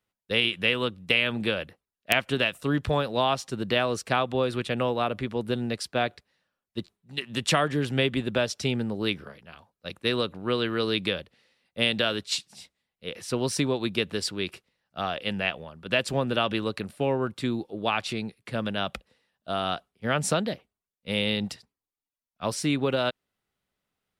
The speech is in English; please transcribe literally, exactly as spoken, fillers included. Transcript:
They they look damn good. After that three-point loss to the Dallas Cowboys, which I know a lot of people didn't expect, the the Chargers may be the best team in the league right now. Like, they look really, really good. And uh, the so we'll see what we get this week uh, in that one. But that's one that I'll be looking forward to watching coming up uh, here on Sunday. And I'll see what uh,